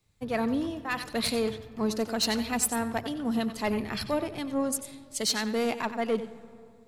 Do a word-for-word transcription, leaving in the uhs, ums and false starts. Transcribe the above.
گرامی وقت بخیر، مژده کاشانی هستم و این مهمترین اخبار امروز سه‌شنبه اول